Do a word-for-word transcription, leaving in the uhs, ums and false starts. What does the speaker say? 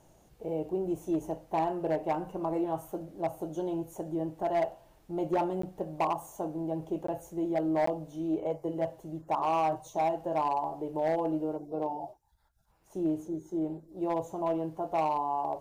E quindi sì, settembre, che anche magari una sta- la stagione inizia a diventare mediamente bassa, quindi anche i prezzi degli alloggi e delle attività, eccetera, dei voli dovrebbero... Sì, sì, sì, io sono orientata